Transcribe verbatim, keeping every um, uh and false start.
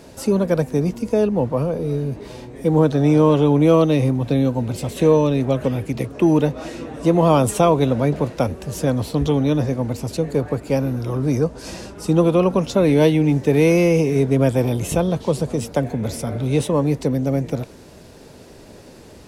Ha sido una característica del MOPA. Eh, hemos tenido reuniones, hemos tenido conversaciones, igual con arquitectura, y hemos avanzado, que es lo más importante. O sea, no son reuniones de conversación que después quedan en el olvido, sino que todo lo contrario, hay un interés de materializar las cosas que se están conversando, y eso para mí es tremendamente relevante.